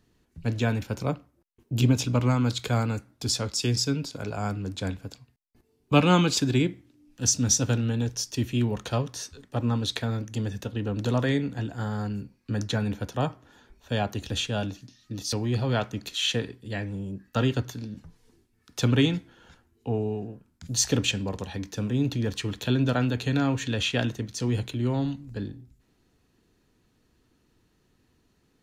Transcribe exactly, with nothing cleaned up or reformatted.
مجاني الفترة. قيمة البرنامج كانت تسعة وتسعين سنت، الآن مجاني الفترة. برنامج تدريب اسمه سبعة مينت تي في Workout. البرنامج كانت قيمته تقريبا دولارين، الآن مجاني الفترة، فيعطيك الأشياء اللي تسويها ويعطيك الشيء يعني طريقة التمرين وديسكريبشن برضو حق التمرين. تقدر تشوف الكالندر عندك هنا وش الأشياء اللي تبي تسويها كل يوم بال